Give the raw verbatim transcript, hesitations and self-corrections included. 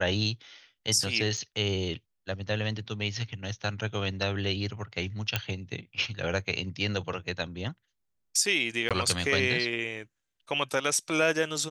por ahí. Sí, Entonces, eh, lamentablemente tú me dices que no es tan recomendable ir porque hay mucha gente y la verdad que entiendo por qué también, sí, por lo que digamos me cuentas. que como tal las playas no son